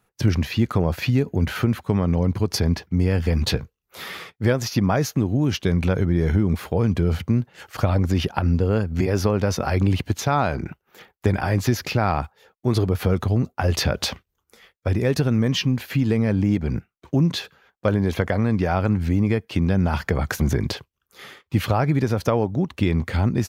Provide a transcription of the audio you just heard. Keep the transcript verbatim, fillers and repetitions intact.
zwischen vier Komma vier und fünf Komma neun Prozent mehr Rente. Während sich die meisten Ruheständler über die Erhöhung freuen dürften, fragen sich andere, wer soll das eigentlich bezahlen? Denn eins ist klar, unsere Bevölkerung altert. Weil die älteren Menschen viel länger leben und weil in den vergangenen Jahren weniger Kinder nachgewachsen sind. Die Frage, wie das auf Dauer gut gehen kann, ist